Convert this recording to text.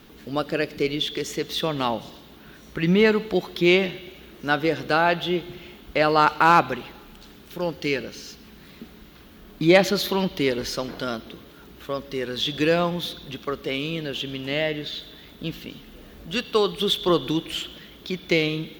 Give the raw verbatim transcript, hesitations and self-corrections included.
uma característica excepcional. Primeiro porque, na verdade, ela abre fronteiras. E essas fronteiras são tanto fronteiras de grãos, de proteínas, de minérios, enfim, de todos os produtos que têm